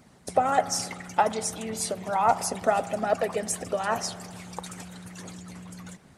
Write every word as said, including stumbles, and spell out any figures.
spots, I just used some rocks and propped them up against the glass.